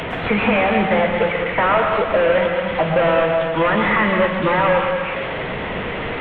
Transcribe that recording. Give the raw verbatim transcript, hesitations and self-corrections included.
To him that is fell to earth above one hundred miles